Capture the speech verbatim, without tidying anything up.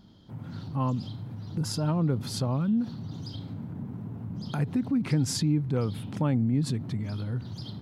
Um, the sound of sun. I think we conceived of playing music together.